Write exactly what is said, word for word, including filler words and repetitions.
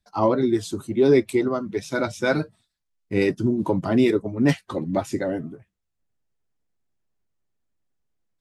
ahora le sugirió de que él va a empezar a hacer, eh, tuvo un compañero, como un escort, básicamente.